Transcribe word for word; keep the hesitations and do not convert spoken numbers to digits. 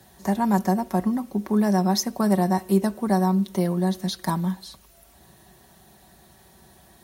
Està rematada per una cúpula de base quadrada i decorada amb teules d'escames.